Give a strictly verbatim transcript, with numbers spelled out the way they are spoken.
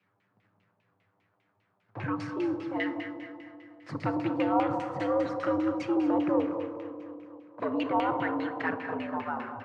Prosím tě, co pak by dělal s celou skroutící modou, povídala paní Karkalinová.